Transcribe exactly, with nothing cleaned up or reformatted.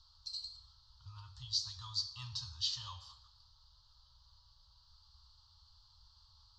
and then a piece that goes into the shelf.